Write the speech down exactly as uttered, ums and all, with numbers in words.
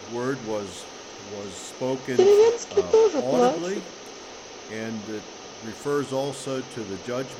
word was was spoken uh, audibly, and it refers also to the judgment